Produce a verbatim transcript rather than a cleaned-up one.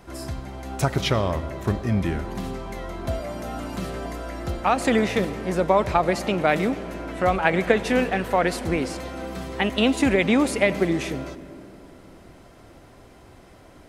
Takachar from India. Our solution is about harvesting value from agricultural and forest waste and aims to reduce air pollution.